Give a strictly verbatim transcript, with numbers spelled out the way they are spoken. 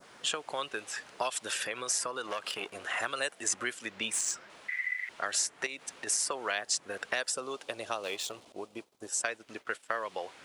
Show content of the famous soliloquy in Hamlet is briefly this. Our state is so wretched that absolute annihilation would be decidedly preferable.